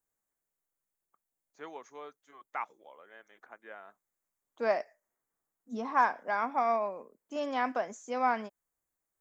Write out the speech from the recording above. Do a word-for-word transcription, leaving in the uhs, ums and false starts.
结果说就大火了，人也没看见。对，遗憾。然后爹娘本希望你